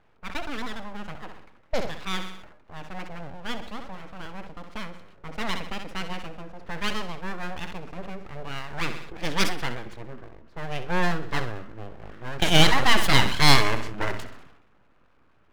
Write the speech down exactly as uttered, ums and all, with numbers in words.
Now, taking another horizon up is not have uh, so much money. In one case, uh, so I went to both channels, and some application software sentences provided they go wrong after the sentence and uh, run. It wasn't sentence, so they go double. And others have had, but